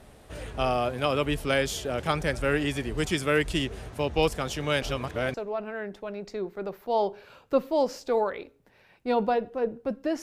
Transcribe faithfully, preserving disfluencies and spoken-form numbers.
Uh, you know, Adobe Flash uh, content very easily, which is very key for both consumer and market. Episode one hundred twenty-two for the full, the full story, you know. But but but this